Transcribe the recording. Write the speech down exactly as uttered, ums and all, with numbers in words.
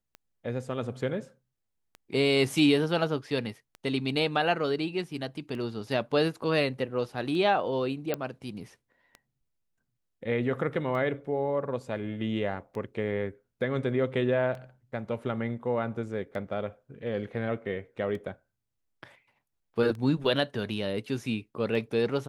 ¿Esas son las opciones? Eh, sí, esas son las opciones. Te eliminé Mala Rodríguez y Nati Peluso. O sea, puedes escoger entre Rosalía o India Martínez. Eh, yo creo que me voy a ir por Rosalía, porque tengo entendido que ella cantó flamenco antes de cantar el género que, que ahorita. Pues muy buena teoría. De hecho, sí, correcto. Es